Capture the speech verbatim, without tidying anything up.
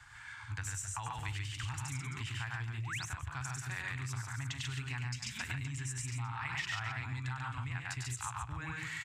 Und das ist auch wichtig. Du hast die Möglichkeit, wenn dir dieser Podcast gefällt, wenn du sagst, Mensch, ich würde gerne tiefer in dieses Thema einsteigen und mir da noch mehr Tipps abholen,